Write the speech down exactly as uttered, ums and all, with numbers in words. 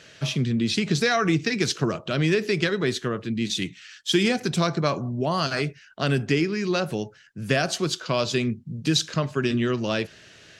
Washington, D C, because they already think it's corrupt. I mean, they think everybody's corrupt in D C. So you have to talk about why, on a daily level, that's what's causing discomfort in your life.